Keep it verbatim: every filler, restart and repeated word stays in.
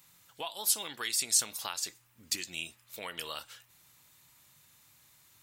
while also embracing some classic Disney formula